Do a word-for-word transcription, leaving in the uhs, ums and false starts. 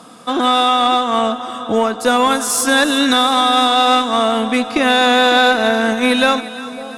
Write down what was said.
وتوسلنا بك إلى